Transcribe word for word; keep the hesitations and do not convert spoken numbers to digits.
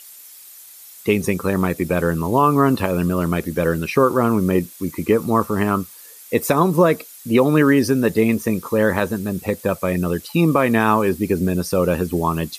Dane Saint Clair might be better in the long run. Tyler Miller might be better in the short run. We made we could get more for him. It sounds like the only reason that Dane Saint Clair hasn't been picked up by another team by now is because Minnesota has wanted